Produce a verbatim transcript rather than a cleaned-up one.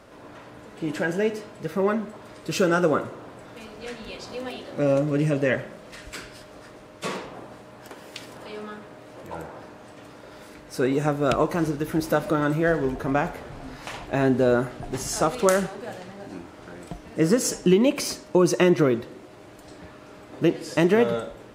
Can you translate? Different one? To show another one. Uh, what do you have there? So you have uh, all kinds of different stuff going on here. We'll come back. And uh, this is software. Is this Linux or is Android? Lin Android? Uh,